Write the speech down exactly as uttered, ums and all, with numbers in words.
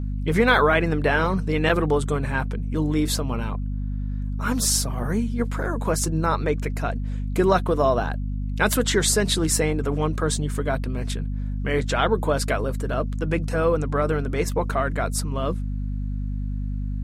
If you're not writing them down, the inevitable is going to happen. You'll leave someone out. I'm sorry, your prayer request did not make the cut. Good luck with all that. That's what you're essentially saying to the one person you forgot to mention. Mary's job request got lifted up. The big toe and the brother and the baseball card got some love.